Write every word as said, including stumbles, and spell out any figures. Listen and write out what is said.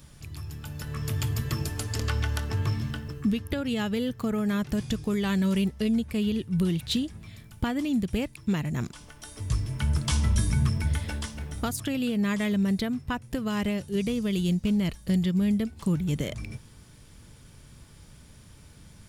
விக்டோரியாவில் corona தொற்றுக்குள்ளானோரின் எண்ணிக்கையில் வீழ்ச்சி, பதினைந்து பேர் மரணம். ஆஸ்திரேலிய நாடாளுமன்றம் பத்து வார இடைவெளியின் பின்னர் இன்று மீண்டும் கூடியது.